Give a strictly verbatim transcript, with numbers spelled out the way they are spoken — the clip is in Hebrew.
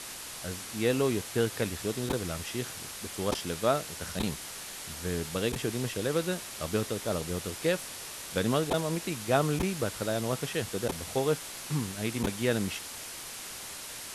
אז יהיה לו יותר קל לחיות עם זה ולהמשיך בצורה שלווה את החיים. וברגע שיודעים לשלב את זה, הרבה יותר קל, הרבה יותר כיף. ואני אומר גם אמיתי, גם לי בהתחלה היה נורא קשה. אתה יודע, בחורף הייתי מגיע למש...